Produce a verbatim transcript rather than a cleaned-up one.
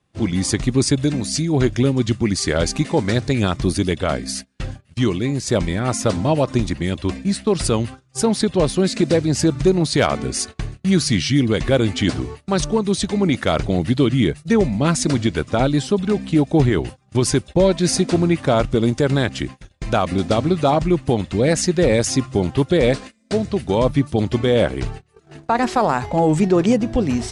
Polícia que você denuncia ou reclama de policiais que cometem atos ilegais. Violência, ameaça, mau atendimento, extorsão são situações que devem ser denunciadas. E o sigilo é garantido. Mas quando se comunicar com a ouvidoria, dê o máximo de detalhes sobre o que ocorreu. Você pode se comunicar pela internet w w w ponto s d s ponto p e ponto gov ponto b r. Para falar com a Ouvidoria de Polícia